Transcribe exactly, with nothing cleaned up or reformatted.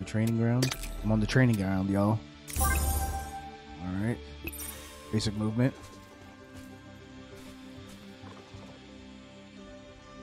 The training ground. I'm on the training ground, y'all. Alright. Basic movement.